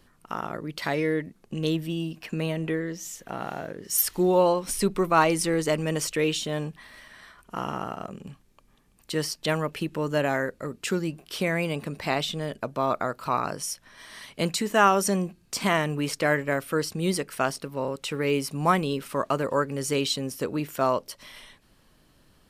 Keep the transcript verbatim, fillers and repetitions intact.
uh, retired Navy commanders, uh, school supervisors, administration, um, just general people that are, are truly caring and compassionate about our cause. In two thousand ten, we started our first music festival to raise money for other organizations that we felt